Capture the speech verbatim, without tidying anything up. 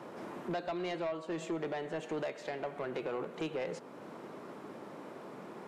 The company has also issued debentures to the extent of twenty crore. ठीक है.